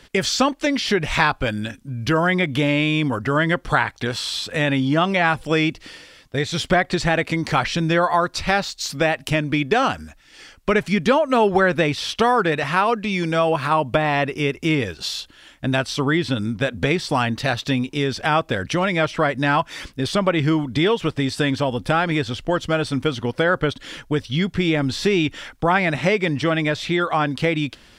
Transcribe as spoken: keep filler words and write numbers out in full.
If something should happen during a game or during a practice and a young athlete they suspect has had a concussion, there are tests that can be done. But if you don't know where they started, how do you know how bad it is? And that's the reason that baseline testing is out there. Joining us right now is somebody who deals with these things all the time. He is a sports medicine physical therapist with U P M C. Brian Hagan joining us here on K D.